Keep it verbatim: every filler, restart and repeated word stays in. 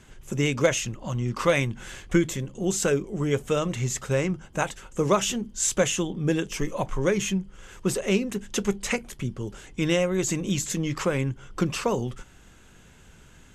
for the aggression on Ukraine. Putin also reaffirmed his claim that the Russian special military operation was aimed to protect people in areas in eastern Ukraine controlled